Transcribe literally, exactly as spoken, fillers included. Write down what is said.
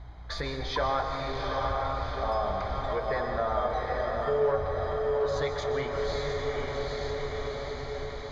Scene shot um, within uh, four to six weeks.